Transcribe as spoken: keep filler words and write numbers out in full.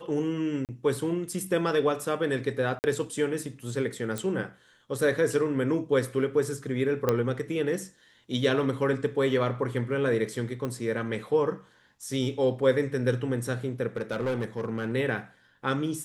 un, pues un sistema de WhatsApp en el que te da tres opciones y tú seleccionas una. O sea, deja de ser un menú, pues tú le puedes escribir el problema que tienes y ya a lo mejor él te puede llevar, por ejemplo, en la dirección que considera mejor, sí, o puede entender tu mensaje e interpretarlo de mejor manera. A mí